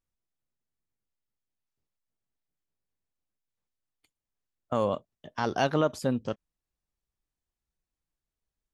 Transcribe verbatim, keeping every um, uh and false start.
اه، على الاغلب سنتر.